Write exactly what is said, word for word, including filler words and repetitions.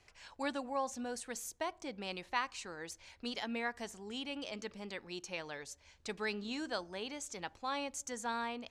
where the world's most respected manufacturers meet America's leading independent retailers to bring you the latest in appliance design